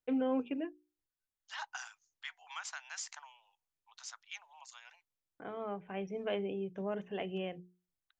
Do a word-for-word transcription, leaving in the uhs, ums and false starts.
منهم كده. لا، بيبقوا مثلا ناس كانوا متسابقين وهم صغيرين. اه، فعايزين بقى يتوارث الأجيال.